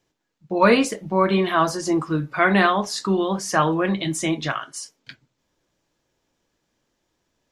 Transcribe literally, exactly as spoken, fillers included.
Boys' boarding houses include Parnell School, Selwyn, and Saint John's.